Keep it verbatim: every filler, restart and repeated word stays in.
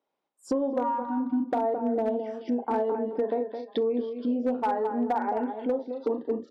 So waren die beiden nächsten Alben direkt durch diese Reisen beeinflusst und ins